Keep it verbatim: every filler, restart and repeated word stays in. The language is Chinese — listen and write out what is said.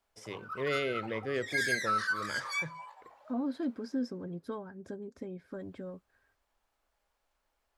行，因为每个月固定工资嘛。哦，所以不是什么你做完这个这一份就